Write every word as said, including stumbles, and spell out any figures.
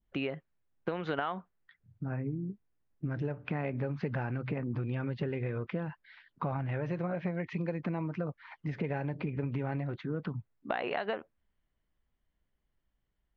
ठीक है, तुम सुनाओ। भाई मतलब क्या एकदम से गानों के दुनिया में चले गए हो क्या? कौन है वैसे तुम्हारा फेवरेट सिंगर इतना मतलब जिसके गानों की एकदम दीवाने हो चुके हो तुम? भाई अगर